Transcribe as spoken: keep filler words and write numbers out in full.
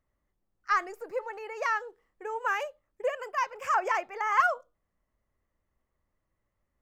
อ่านหนังสือพิมพ์วันนี้ได้ยังรู้ไหมเรื่องนั้นกลายเป็นข่าวใหญ่ไปแล้ว